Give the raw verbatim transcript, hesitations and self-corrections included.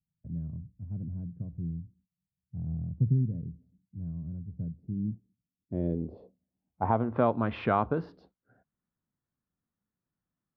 now. I haven't had coffee uh, for three days now, and I've just had tea. And I haven't felt my sharpest.